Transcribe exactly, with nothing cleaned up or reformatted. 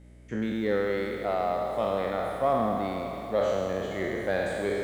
intermediary, uh, funnily enough, from the Russian Ministry of Defense with